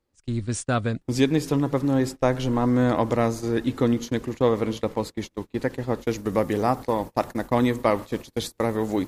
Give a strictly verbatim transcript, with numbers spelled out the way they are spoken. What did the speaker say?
wystawy. Z jednej strony na pewno jest tak, że mamy obrazy ikoniczne, kluczowe wręcz dla polskiej sztuki, takie chociażby Babie Lato, Park na konie w Bałcie, czy też Sprawy o Wójcie.